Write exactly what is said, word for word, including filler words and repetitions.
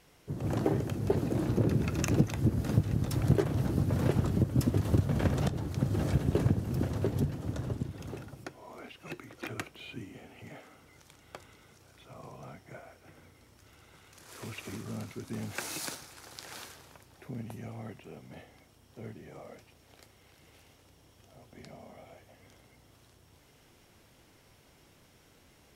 Within twenty yards of me, thirty yards. I'll be all right.